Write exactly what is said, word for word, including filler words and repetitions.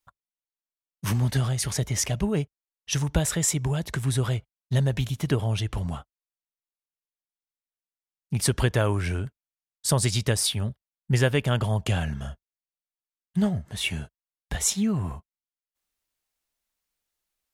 Vous monterez sur cet escabeau et je vous passerai ces boîtes que vous aurez l'amabilité de ranger pour moi. » Il se prêta au jeu, sans hésitation, mais avec un grand calme. « Non, monsieur, pas si haut. »